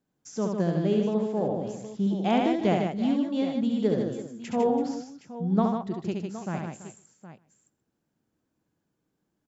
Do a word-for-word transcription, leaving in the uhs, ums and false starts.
of the labor force. He added that union leaders chose not to take sides.